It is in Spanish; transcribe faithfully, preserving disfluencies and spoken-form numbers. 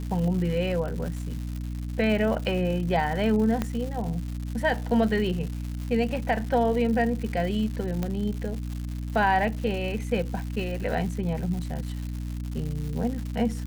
pongo un video o algo así. Pero eh, ya de una así no. O sea, como te dije, tiene que estar todo bien planificadito, bien bonito, para que sepas que le va a enseñar a los muchachos. Y bueno, eso.